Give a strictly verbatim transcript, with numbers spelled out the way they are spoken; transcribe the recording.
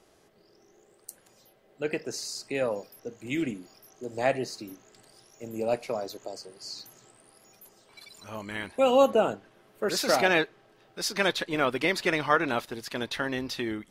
Look at the skill, the beauty, the majesty in the electrolyzer puzzles. Oh man! Well, well done. First this try. is gonna, this is gonna, you know, the game's getting hard enough that it's gonna turn into